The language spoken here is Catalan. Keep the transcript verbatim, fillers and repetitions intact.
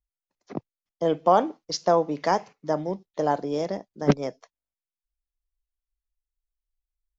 El pont està ubicat damunt de la riera d'Anyet.